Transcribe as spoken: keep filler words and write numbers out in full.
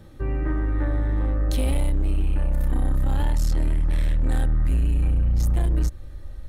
Και μη φοβάσαι να πεις τα μυστικά.